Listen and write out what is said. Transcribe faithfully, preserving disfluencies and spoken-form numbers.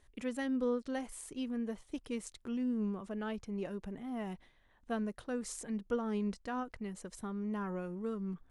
It resembled less even the thickest gloom of a night in the open air than the close and blind darkness of some narrow room.